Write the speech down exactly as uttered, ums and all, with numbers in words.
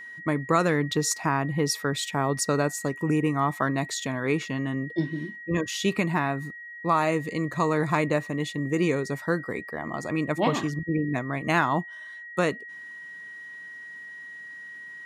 My brother just had his first child, so that's like leading off our next generation. And, mm-hmm. you know, she can have live in color, high definition videos of her great grandmas. I mean, of yeah. course she's meeting them right now, but